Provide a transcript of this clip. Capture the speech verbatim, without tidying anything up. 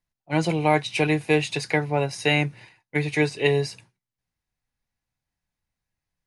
Another large jellyfish discovered by the same researchers is